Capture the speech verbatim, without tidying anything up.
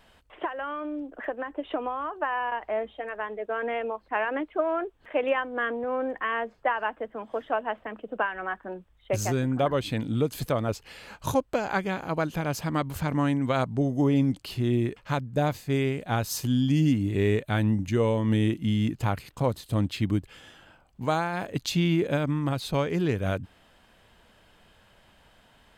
سلام خدمت شما و شنوندگان محترمتون. خیلی هم ممنون از دعوتتون. خوشحال هستم که تو برنامه‌تون شرکت کنم. زنده باشین. لطفتان است. خب اگر اولتر از همه بفرمایین و بگوین که هدف اصلی انجام این تحقیقاتتان چی بود و چی مسائل را